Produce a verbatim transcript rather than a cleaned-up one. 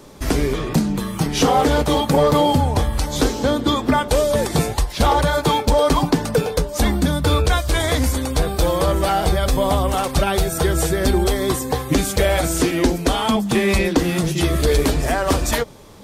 Chorando por um, sentando pra dois. Chorando por um, sentando pra três. Rebola, rebola pra esquecer o ex. Esquece o mal que ele te fez.